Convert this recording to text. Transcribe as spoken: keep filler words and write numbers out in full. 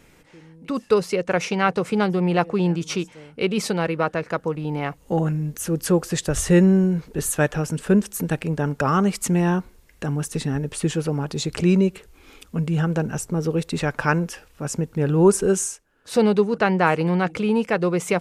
Tutto si è trascinato fino al duemilaquindici e lì sono arrivata al capolinea. Und so zog sich das hin bis zweitausendfünfzehn, da ging dann gar nichts mehr. Da musste ich in eine psychosomatische Klinik und die haben dann erst mal so richtig erkannt, was mit mir los ist. Sono dovuta andare in una clinica dove si